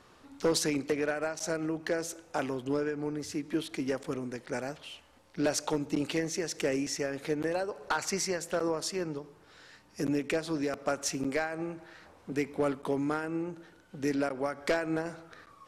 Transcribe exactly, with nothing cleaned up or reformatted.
Entonces se integrará San Lucas a los nueve municipios que ya fueron declarados. Las contingencias que ahí se han generado, así se ha estado haciendo. En el caso de Apatzingán, de Cualcomán, de La Huacana,